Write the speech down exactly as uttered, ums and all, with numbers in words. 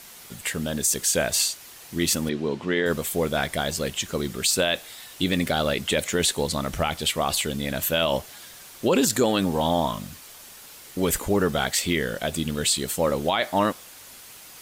of tremendous success. Recently, Will Grier. Before that, guys like Jacoby Brissett. Even a guy like Jeff Driscoll is on a practice roster in the N F L. What is going wrong with quarterbacks here at the University of Florida? Why aren't